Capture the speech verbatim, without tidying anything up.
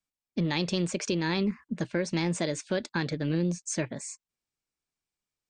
In nineteen sixty-nine, the first man set his foot onto the Moon's surface.